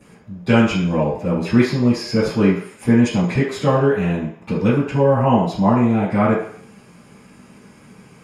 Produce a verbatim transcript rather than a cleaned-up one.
Dungeon Roll that was recently successfully finished on Kickstarter and delivered to our homes. Marty and I got it